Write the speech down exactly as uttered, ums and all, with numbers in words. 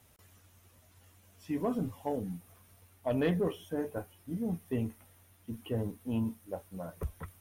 She wasn't home; a neighbor said that he didn't think he came in last night.